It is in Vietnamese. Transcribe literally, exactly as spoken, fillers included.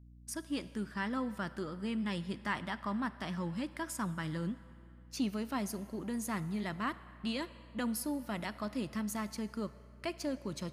Xuất hiện từ khá lâu và tựa game này hiện tại đã có mặt tại hầu hết các sòng bài lớn. Chỉ với vài dụng cụ đơn giản như là bát, đĩa, đồng xu và đã có thể tham gia chơi cược. Cách chơi của trò